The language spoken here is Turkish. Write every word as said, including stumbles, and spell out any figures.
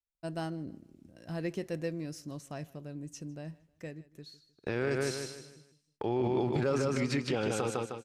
Neden hareket edemiyorsun o sayfaların içinde? Gariptir. Evet. O, o biraz gıcık yani. Sen,